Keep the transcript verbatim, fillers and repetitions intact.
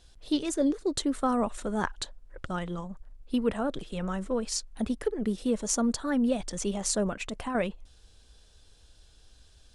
"He is a little too far off for that," replied Long. "He would hardly hear my voice, and he couldn't be here for some time yet as he has so much to carry."